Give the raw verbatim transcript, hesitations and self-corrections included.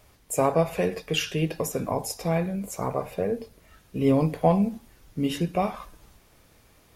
Zaberfeld besteht aus den Ortsteilen Zaberfeld, Leonbronn, Michelbach,